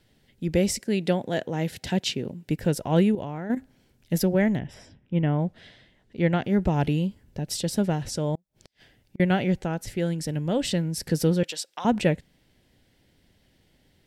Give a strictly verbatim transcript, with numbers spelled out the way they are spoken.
You basically don't let life touch you, because all you are is awareness. You know, you're not your body. That's just a vessel. You're not your thoughts, feelings, and emotions, because those are just objects.